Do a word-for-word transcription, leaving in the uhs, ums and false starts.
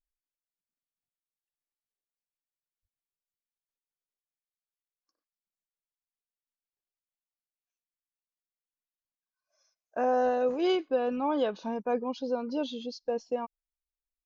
Euh, oui, ben non, il y a, enfin, y a pas grand-chose à en dire. J'ai juste passé un